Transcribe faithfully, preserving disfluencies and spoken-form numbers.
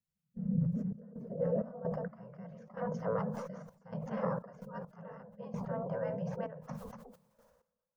seda loomadel kõige riskantsemad, sest said teha kas matala viis tundi või viis minutit.